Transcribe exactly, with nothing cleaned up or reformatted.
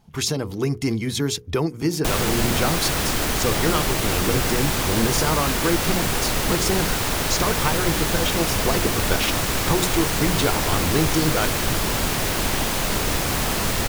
percent of LinkedIn users don't visit other leading job sites. So if you're not looking on LinkedIn, you'll miss out on great candidates like Sandra. Start hiring professionals like a professional. Post your free job on linkedin dot com.